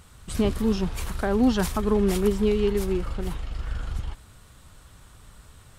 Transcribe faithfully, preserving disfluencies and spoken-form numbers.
Снять лужу. Такая лужа огромная, мы из нее еле выехали.